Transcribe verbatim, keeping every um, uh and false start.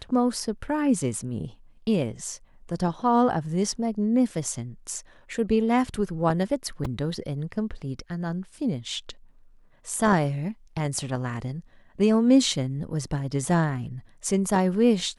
most surprises me is that a hall of this magnificence should be left with one of its windows incomplete and unfinished. "Sire," answered Aladdin, "the omission was by design, since I wished